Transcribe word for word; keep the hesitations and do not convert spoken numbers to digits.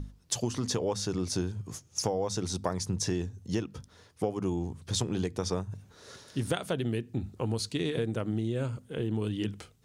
trussel til oversættelse for oversættelsesbranchen til hjælp? Hvor vil du personligt lægge dig så? I hvert fald i midten, og måske endda mere imod hjælp.